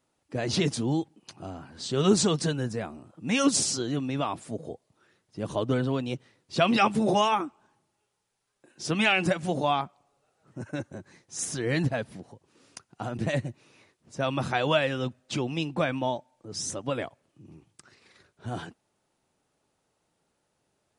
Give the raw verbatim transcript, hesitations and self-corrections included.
感谢主啊！有的时候真的这样，没有死就没办法复活。就好多人说问你想不想复活？什么样人才复活？死人才复活。啊，在我们海外有的九命怪猫死不了。嗯，啊。